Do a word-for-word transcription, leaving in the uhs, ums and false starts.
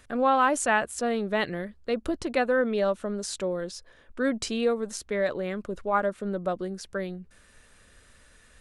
And while I sat studying Ventnor, they put together a meal from the stores, brewed tea over the spirit lamp with water from the bubbling spring.